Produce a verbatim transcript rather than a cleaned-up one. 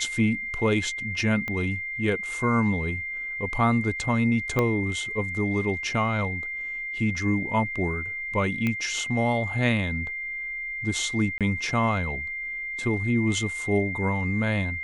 its feet placed gently yet firmly upon the tiny toes of the little child, he drew upward by each small hand the sleeping child till he was a full-grown man.